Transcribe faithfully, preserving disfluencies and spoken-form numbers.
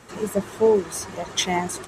It is a force that transforms.